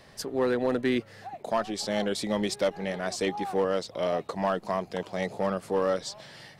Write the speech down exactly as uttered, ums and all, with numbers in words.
to where they want to be. Quantry Sanders, he's going to be stepping in at safety for us. Uh, Kamari Compton playing corner for us.